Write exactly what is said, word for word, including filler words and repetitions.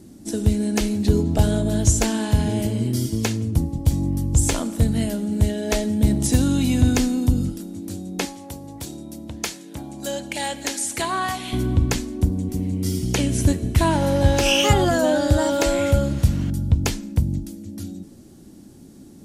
To be an angel by my side, something heavenly led me to you. Look at the sky, it's the color. Hello, lover.